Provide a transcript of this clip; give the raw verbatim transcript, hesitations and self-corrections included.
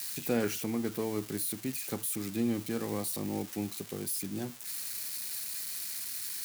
Считаю, что мы готовы приступить к обсуждению первого основного пункта повестки дня.